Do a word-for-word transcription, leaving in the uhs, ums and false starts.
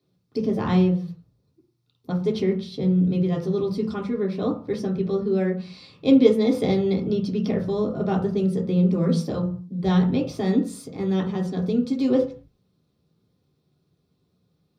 because I've left the church, and maybe that's a little too controversial for some people who are in business and need to be careful about the things that they endorse. So that makes sense, and that has nothing to do with